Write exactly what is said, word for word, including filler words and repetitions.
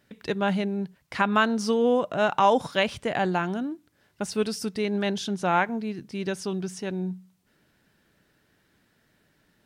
Immerhin kann man so äh, auch Rechte erlangen. Was würdest du den Menschen sagen, die, die das so ein bisschen